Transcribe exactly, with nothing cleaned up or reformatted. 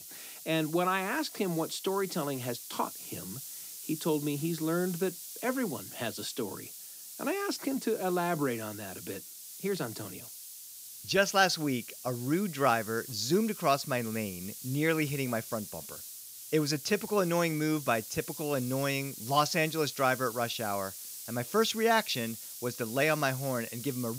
And when I asked him what storytelling has taught him, he told me he's learned that everyone has a story. And I asked him to elaborate on that a bit. Here's Antonio. Just last week, a rude driver zoomed across my lane, nearly hitting my front bumper. It was a typical annoying move by a typical annoying Los Angeles driver at rush hour, and my first reaction was to lay on my horn and give him a